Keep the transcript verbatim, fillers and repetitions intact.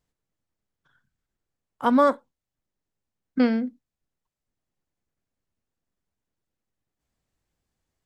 Ama hı,